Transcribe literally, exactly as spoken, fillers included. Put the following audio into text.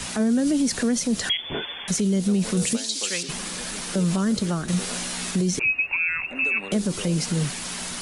I remember his caressing touch as he led me from tree to tree, from vine to vine, and his ever pleased me.